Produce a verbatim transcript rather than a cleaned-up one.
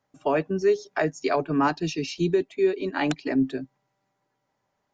freuten sich, als die automatische Schiebetür ihn einklemmte.